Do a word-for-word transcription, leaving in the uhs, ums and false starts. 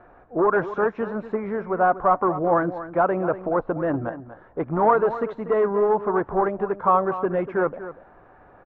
Order searches and seizures without proper warrants, gutting the Fourth Amendment. Ignore the sixty-day rule for reporting to the Congress the nature of